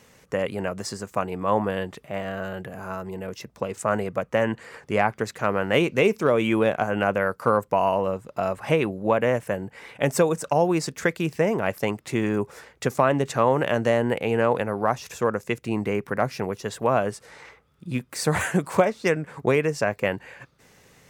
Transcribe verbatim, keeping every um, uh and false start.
that, you know, this is a funny moment and, um, you know, it should play funny. But then the actors come and they, they throw you another curveball of, of, hey, what if? And and so it's always a tricky thing, I think, to to find the tone. And then, you know, in a rushed sort of fifteen-day production, which this was, you sort of question, wait a second,